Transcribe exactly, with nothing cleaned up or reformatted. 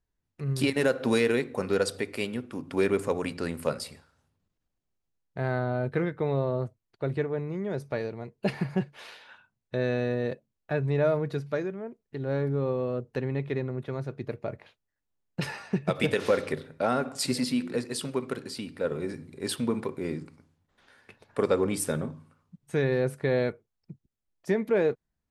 ¿Quién Mm, era tu héroe cuando eras pequeño, tu, tu héroe favorito de infancia? ah, creo que como cualquier buen niño, Spider-Man. Eh, admiraba mucho a Spider-Man y luego terminé queriendo mucho más a Peter Parker. A Peter Parker. Ah, sí, sí, sí, es, es un buen, per- sí, claro, es, es un buen eh, protagonista, ¿no? Sí, es que siempre.